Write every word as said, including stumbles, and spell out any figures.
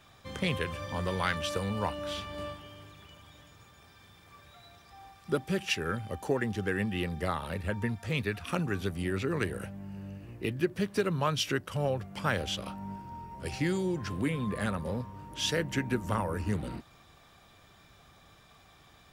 painted on the limestone rocks. The picture, according to their Indian guide, had been painted hundreds of years earlier. It depicted a monster called Pyasa, a huge winged animal said to devour humans.